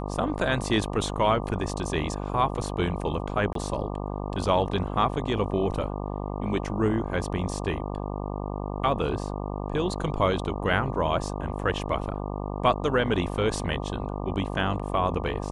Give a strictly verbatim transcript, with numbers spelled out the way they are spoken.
Some fanciers prescribe for this disease half a spoonful of table salt dissolved in half a gill of water in which rue has been steeped. Others, pills composed of ground rice and fresh butter. But the remedy first mentioned will be found farther best.